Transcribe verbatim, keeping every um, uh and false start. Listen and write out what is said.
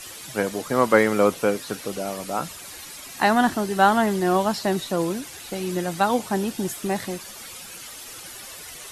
וברוכים הבאים לעוד פרק של תודה רבה. היום אנחנו דיברנו עם נאורה שם שאול, שהיא מלווה רוחנית מוסמכת.